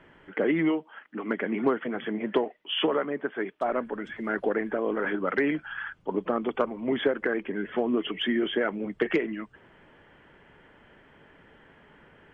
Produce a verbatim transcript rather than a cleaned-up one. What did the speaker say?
caído, los mecanismos de financiamiento solamente se disparan por encima de cuarenta dólares el barril, por lo tanto estamos muy cerca de que en el fondo el subsidio sea muy pequeño.